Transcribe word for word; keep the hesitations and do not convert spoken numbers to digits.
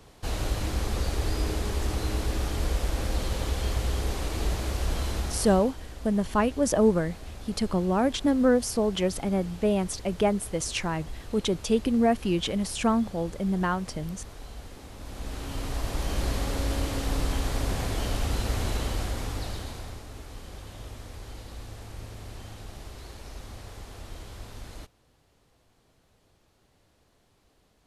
So, when the fight was over, he took a large number of soldiers and advanced against this tribe, which had taken refuge in a stronghold in the mountains.